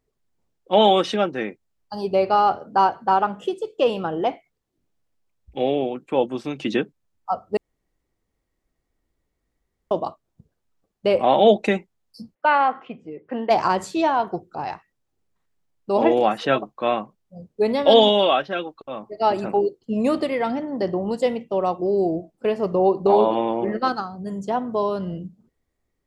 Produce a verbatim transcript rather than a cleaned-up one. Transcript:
어, 어, 시간 돼. 아니, 내가, 나, 나랑 퀴즈 게임 할래? 어, 좋아. 무슨 퀴즈? 아, 왜 물어봐. 아, 네, 어, 오케이. 국가 퀴즈. 근데 아시아 국가야. 너 할 수 어, 아시아 있어? 국가. 응. 어, 왜냐면 어, 아시아 국가. 내가 괜찮아. 이거 동료들이랑 했는데 너무 재밌더라고. 그래서 너, 너 어, 얼마나 아는지 한번.